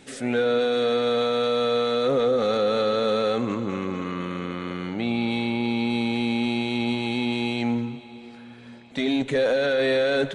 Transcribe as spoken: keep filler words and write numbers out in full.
لام ميم تلك آيات